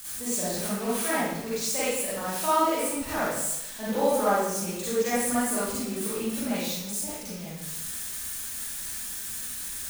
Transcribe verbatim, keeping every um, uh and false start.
This letter from your friend, which states that my father is in Paris and authorises me to address myself to you for information respecting him.